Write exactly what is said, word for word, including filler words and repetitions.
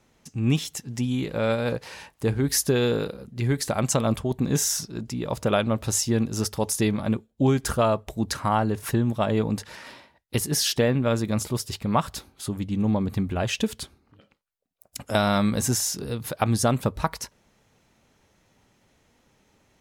nicht die äh, der höchste die höchste Anzahl an Toten ist, die auf der Leinwand passieren, ist es trotzdem eine ultra brutale Filmreihe und es ist stellenweise ganz lustig gemacht, so wie die Nummer mit dem Bleistift. Ähm, es ist äh, amüsant verpackt.